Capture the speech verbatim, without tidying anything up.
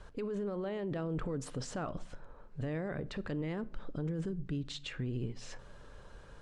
It was in a land down towards the south. There I took a nap under the beech trees.